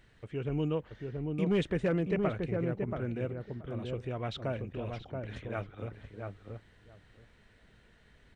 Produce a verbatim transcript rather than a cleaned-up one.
Desafíos del mundo, desafíos del mundo y muy especialmente, y muy para, especialmente para comprender, comprender a la sociedad vasca en toda su complejidad, ¿verdad?